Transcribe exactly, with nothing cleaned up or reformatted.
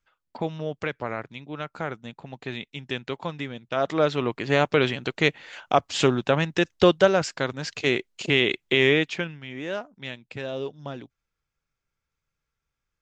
cómo preparar ninguna carne, como que intento condimentarlas o lo que sea, pero siento que absolutamente todas las carnes que, que he hecho en mi vida me han quedado malucas.